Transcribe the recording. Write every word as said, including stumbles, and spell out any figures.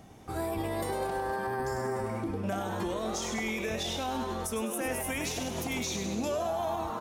快乐。那过去的伤总在随时提醒我。